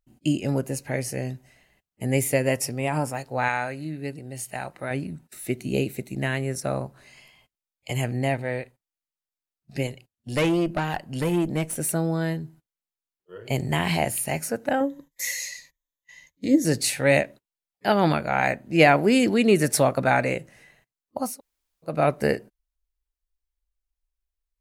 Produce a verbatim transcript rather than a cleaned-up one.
eating with this person. And they said that to me. I was like, wow, you really missed out, bro. You fifty-eight, fifty-nine years old and have never been laid by laid next to someone right. and not had sex with them. You's a trip. Oh my God. Yeah, we, we need to talk about it. Also talk about the